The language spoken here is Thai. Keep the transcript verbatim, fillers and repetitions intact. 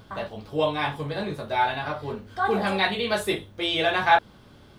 แต่ผมทวงงานคุณไปตั้งหนึ่งสัปดาห์แล้วนะครับคุณคุณทำงานที่นี่มาสิบปีแล้วนะครับ